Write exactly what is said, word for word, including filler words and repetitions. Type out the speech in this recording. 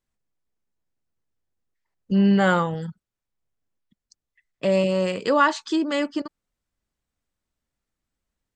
Não. É, eu acho que meio que